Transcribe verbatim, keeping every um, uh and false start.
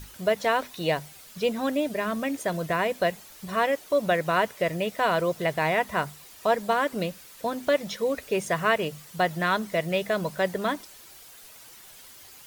बचाव किया, जिन्होंने ब्राह्मण समुदाय पर भारत को बर्बाद करने का आरोप लगाया था और बाद में उन पर झूठ के सहारे बदनाम करने का मुकदमा